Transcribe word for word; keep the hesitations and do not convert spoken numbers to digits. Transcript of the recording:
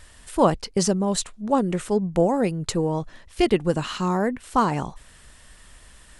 Foot is a most wonderful boring tool fitted with a hard file.